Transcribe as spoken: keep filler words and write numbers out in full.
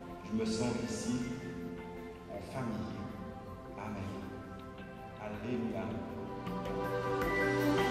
Je me sens ici en famille. Amen. Alléluia.